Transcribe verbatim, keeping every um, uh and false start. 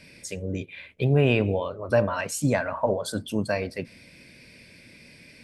经历，因为我我在马来西亚，然后我是住在这个